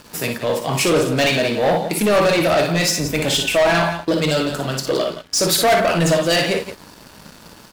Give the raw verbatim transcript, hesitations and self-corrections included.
think of. I'm sure there's many, many more. If you know of any that I've missed and think I should try out, let me know in the comments below. Subscribe button is up there. Hit